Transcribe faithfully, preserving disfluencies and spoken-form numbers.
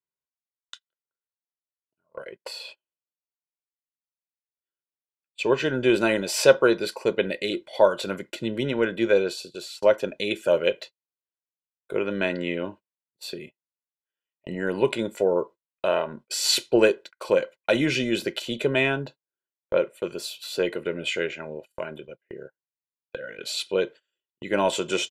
All right. So what you're going to do is now you're going to separate this clip into eight parts. And a convenient way to do that is to just select an eighth of it. Go to the menu. Let's see. And you're looking for um, split clip. I usually use the key command, but for the sake of demonstration, we'll find it up here. There it is, split. You can also just